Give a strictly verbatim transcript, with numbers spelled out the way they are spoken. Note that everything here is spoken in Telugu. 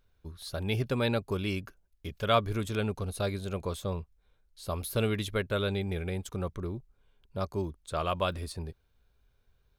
సన్నిహితమైన కొలీగ్ ఇతర అభిరుచులను కొనసాగించడం కోసం సంస్థను విడిచిపెట్టాలని నిర్ణయించుకున్నప్పుడు నాకు చాలా బాధేసింది.